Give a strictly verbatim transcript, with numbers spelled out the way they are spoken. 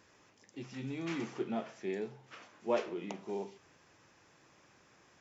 if you knew you could not fail what would you go